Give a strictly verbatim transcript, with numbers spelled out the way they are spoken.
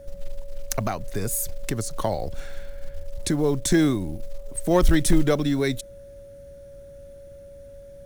about this, give us a call. two oh two, four three two, W H